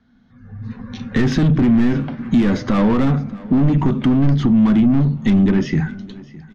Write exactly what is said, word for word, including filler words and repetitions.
Es el primer y hasta ahora único túnel submarino en Grecia.